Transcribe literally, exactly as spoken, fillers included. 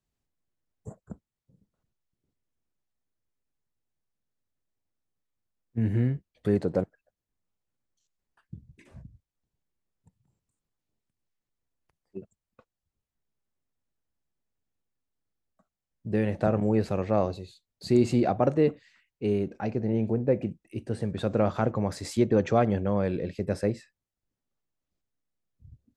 Ujú, sí, total. Sí. Deben estar muy desarrollados. Sí, sí, sí. Aparte, eh, hay que tener en cuenta que esto se empezó a trabajar como hace siete ocho años, ¿no? El, el G T A seis.